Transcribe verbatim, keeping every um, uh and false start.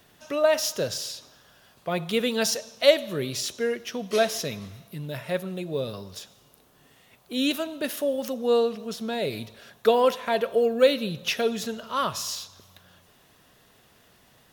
blessed us by giving us every spiritual blessing in the heavenly world. Even before the world was made, God had already chosen us